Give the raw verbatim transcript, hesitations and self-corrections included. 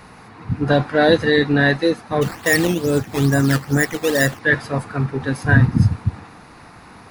The prize recognizes outstanding work in the mathematical aspects of computer science.